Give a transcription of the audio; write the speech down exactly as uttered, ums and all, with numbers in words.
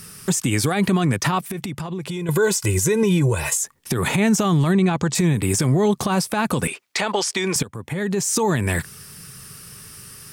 University is ranked among the top fifty public universities in the U S Through hands-on learning opportunities and world-class faculty, Temple students are prepared to soar in their